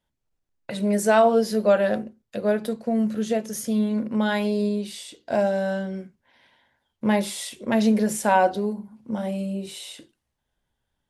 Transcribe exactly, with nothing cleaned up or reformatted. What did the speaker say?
As minhas aulas agora agora estou com um projeto assim mais, hã, mais mais engraçado, mais